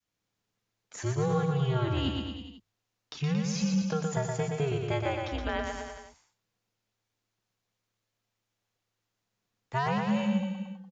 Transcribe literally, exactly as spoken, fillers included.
都合により休診とさせていただきます。大変